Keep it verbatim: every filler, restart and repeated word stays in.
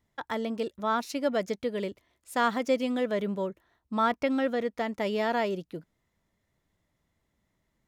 അല്ലെങ്കിൽ വാർഷിക ബജറ്റുകളിൽ സാഹചര്യങ്ങൾ വരുമ്പോൾ മാറ്റങ്ങൾ വരുത്താൻ തയ്യാറായിരിക്കുക.